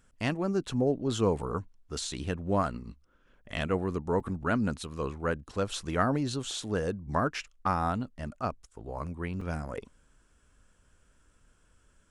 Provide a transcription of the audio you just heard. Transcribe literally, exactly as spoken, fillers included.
And when the tumult was over, the sea had won. And over the broken remnants of those red cliffs, the armies of Slid marched on and up the long green valley.